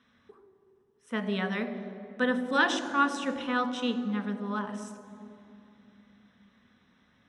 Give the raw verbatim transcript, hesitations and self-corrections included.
said the other, but a flush crossed her pale cheek nevertheless.